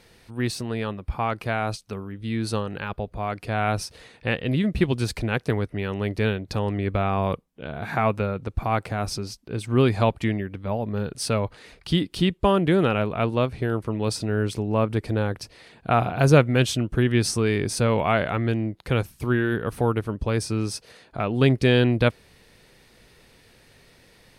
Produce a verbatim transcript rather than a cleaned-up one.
recently on the podcast, the reviews on Apple Podcasts, and, and even people just connecting with me on LinkedIn and telling me about uh, how the the podcast has, has really helped you in your development. So keep keep on doing that. I, I love hearing from listeners, love to connect. Uh, as I've mentioned previously, so I, I'm in kind of three or four different places. Uh, LinkedIn, definitely.